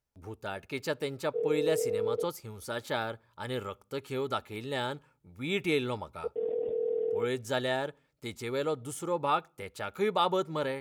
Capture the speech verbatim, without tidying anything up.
भुताटकेच्या तेंच्या पयल्या सिनेमाचोच हिंसाचार आनी रक्तखेव दाखयिल्ल्यान वीट येयल्लो म्हाका. पळयत जाल्यार तेचेवेलो दुसरो भाग तेच्याकय बाबत मरे.